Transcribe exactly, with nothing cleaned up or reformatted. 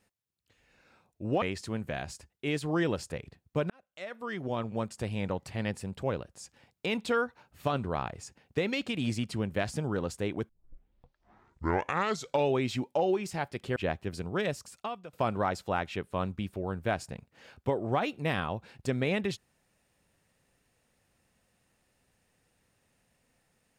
One place to invest is real estate, but not everyone wants to handle tenants and toilets. Enter Fundrise. They make it easy to invest in real estate with... Now, as always, you always have to care objectives and risks of the Fundrise flagship fund before investing. But right now, demand is...